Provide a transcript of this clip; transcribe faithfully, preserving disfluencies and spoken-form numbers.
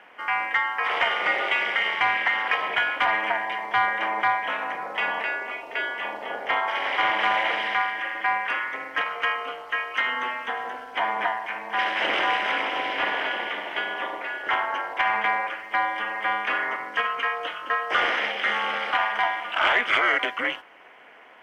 I've heard a great